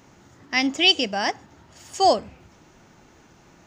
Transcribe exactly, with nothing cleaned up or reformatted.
And three के बाद four.